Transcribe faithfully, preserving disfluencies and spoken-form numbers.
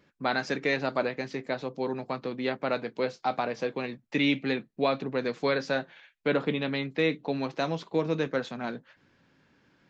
van a hacer que desaparezcan si es caso por unos cuantos días para después aparecer con el triple, el cuádruple de fuerza, pero genuinamente como estamos cortos de personal,